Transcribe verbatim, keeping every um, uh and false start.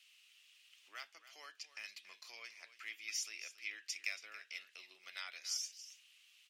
Rappaport and McCoy had previously appeared together in Illuminatus!